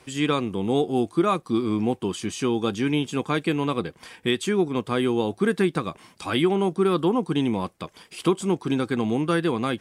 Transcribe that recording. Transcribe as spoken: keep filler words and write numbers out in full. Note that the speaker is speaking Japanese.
ニュージーランドのクラーク元首相がじゅうににちの会見の中で、えー、中国の対応は遅れていたが対応の遅れはどの国にもあった、一つの国だけの問題ではない